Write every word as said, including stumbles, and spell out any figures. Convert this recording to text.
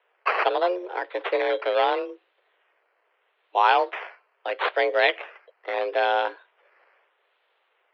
Some of them are continuing to run wild, like spring break, and uh,